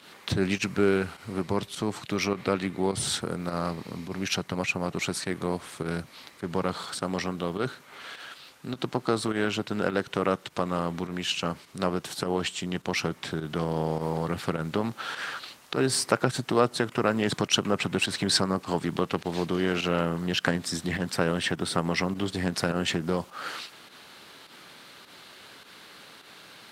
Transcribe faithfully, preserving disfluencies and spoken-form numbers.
liczby wyborców, którzy oddali głos na burmistrza Tomasza Matuszewskiego w wyborach samorządowych, no to pokazuje, że ten elektorat pana burmistrza nawet w całości nie poszedł do referendum. To jest taka sytuacja, która nie jest potrzebna przede wszystkim Sanokowi, bo to powoduje, że mieszkańcy zniechęcają się do samorządu, zniechęcają się do